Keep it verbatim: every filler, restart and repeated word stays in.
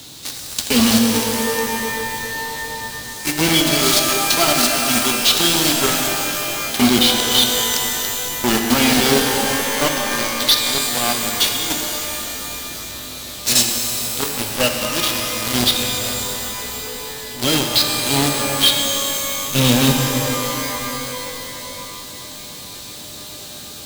Winning is climbing into extremely difficult conditions where it rained over, up against a little while into you. And the definition is waves and rivers. Mm-hmm.